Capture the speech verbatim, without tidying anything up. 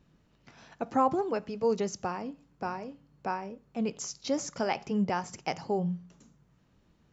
A problem where people just buy, buy, buy, and it's just collecting dust at home.